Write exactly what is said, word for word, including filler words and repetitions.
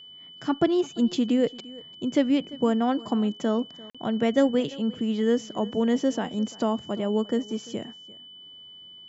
companies interviewed were noncommittal on whether wage increases or bonuses are in store for their workers this year